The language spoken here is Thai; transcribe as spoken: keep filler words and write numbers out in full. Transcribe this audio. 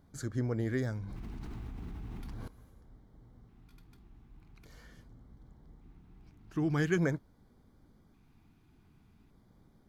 สื่อพิมพ์วันนี้หรือยังรู้ไหมเรื่องนั้น